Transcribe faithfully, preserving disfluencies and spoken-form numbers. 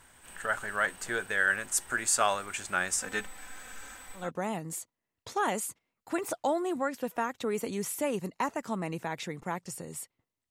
directly right to it there, and it's pretty solid, which is nice. I did brands. Plus, Quince only works with factories that use safe and ethical manufacturing practices.